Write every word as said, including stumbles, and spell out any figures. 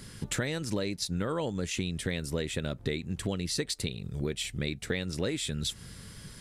translates neural machine translation update in twenty sixteen, which made translations